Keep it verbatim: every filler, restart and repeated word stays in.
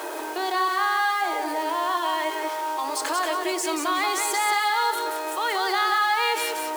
But I, I almost caught a piece of myself for your life.